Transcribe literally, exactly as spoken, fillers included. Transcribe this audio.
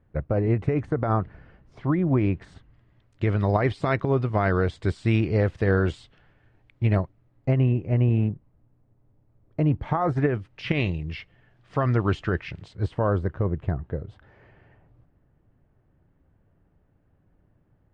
But it takes about three weeks, given the life cycle of the virus, to see if there's, you know, any any any positive change from the restrictions as far as the COVID count goes.